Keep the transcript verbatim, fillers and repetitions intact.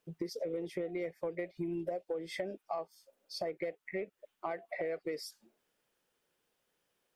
This eventually afforded him the position of psychiatric art therapist.